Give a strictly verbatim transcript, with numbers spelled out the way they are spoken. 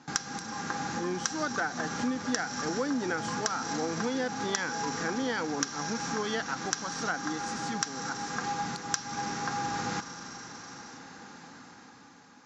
Nsuo da atwene bi a ɛwɔ nyina so a wɔn ho yɛ den a nkane a wɔn ahosuo yɛ akokɔ sradeɛ sisi ho ase.